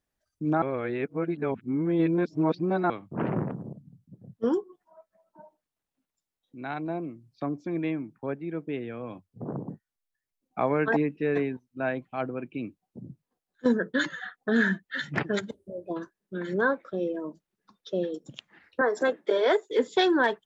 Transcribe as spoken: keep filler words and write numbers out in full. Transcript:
No, e pori do minus mosna na. Hmm? Nanan, something name forty rupees yo. Our teacher is like hardworking. Okay, okay. So it's like this. It's saying like